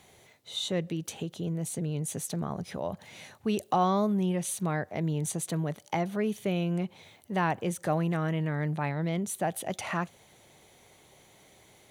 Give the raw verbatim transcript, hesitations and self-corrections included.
should be taking this immune system molecule. We all need a smart immune system with everything that is going on in our environments that's attacking